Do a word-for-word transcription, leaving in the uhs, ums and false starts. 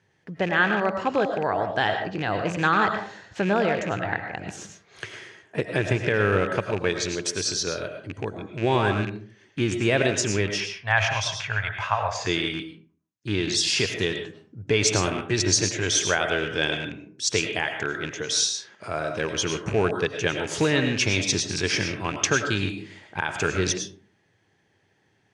banana republic world that, you know, is not familiar to Americans? I, I think there are a couple of ways in which this is uh, important. One is the evidence in which national security policy is shifted based on business interests rather than state actor interests. Uh, there was a report that General Flynn changed his position on Turkey after his